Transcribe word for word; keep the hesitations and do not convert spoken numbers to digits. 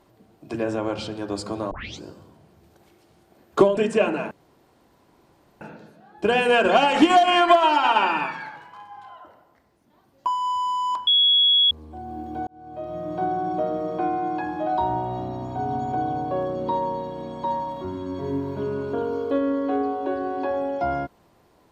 Для завершення досконалості. Тетяна. Тренер Агеєва!